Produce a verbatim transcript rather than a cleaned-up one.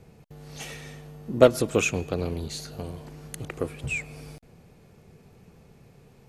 Bardzo proszę pana ministra o odpowiedź.